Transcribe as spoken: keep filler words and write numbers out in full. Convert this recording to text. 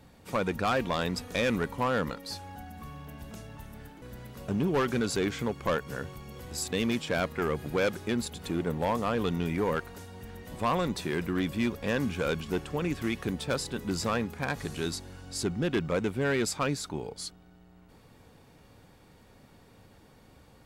By the guidelines and requirements. A new organizational partner, the S N A M I chapter of Webb Institute in Long Island, New York, volunteered to review and judge the twenty-three contestant design packages submitted by the various high schools.